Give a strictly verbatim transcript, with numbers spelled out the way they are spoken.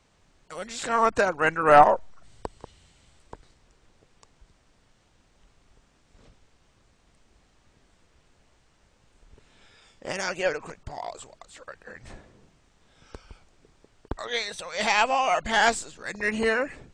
We're just going to let that render out. And I'll give it a quick pause while it's rendering. Okay, so we have all our passes rendered here.